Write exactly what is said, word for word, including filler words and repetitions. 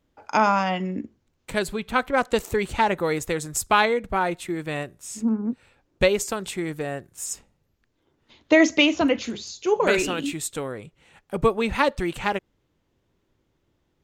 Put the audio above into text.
on... Because we talked about the three categories. There's inspired by true events, mm-hmm. based on true events. There's based on a true story. Based on a true story. But we've had three categories.